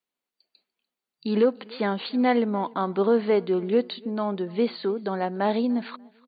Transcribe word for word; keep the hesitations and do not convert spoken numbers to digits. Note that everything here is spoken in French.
Il obtient finalement un brevet de lieutenant de vaisseau dans la marine française.